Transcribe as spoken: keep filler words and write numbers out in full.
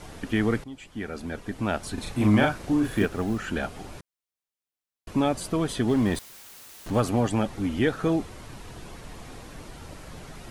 и воротнички размер пятнадцать и мягкую фетровую шляпу. пятнадцатого сего месяца. Возможно, уехал